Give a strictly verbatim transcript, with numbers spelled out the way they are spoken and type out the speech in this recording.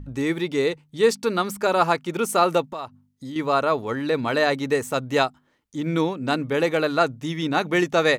ದೇವ್ರಿಗೆ ಎಷ್ಟ್ ನಮ್ಸ್ಕಾರ ಹಾಕಿದ್ರೂ ಸಾಲ್ದಪ್ಪ, ಈ ವಾರ ಒಳ್ಳೆ ಮಳೆ ಆಗಿದೆ ಸದ್ಯ. ಇನ್ನು ನನ್ ಬೆಳೆಗಳೆಲ್ಲ ದಿವಿನಾಗ್ ಬೆಳೀತವೆ.